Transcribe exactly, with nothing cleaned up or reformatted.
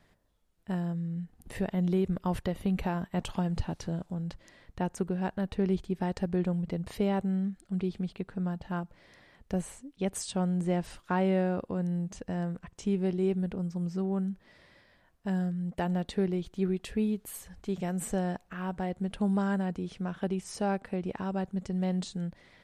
ähm, für ein Leben auf der Finca erträumt hatte. Und dazu gehört natürlich die Weiterbildung mit den Pferden, um die ich mich gekümmert habe. Das jetzt schon sehr freie und ähm, aktive Leben mit unserem Sohn. Ähm, dann natürlich die Retreats, die ganze Arbeit mit Humana, die ich mache, die Circle, die Arbeit mit den Menschen,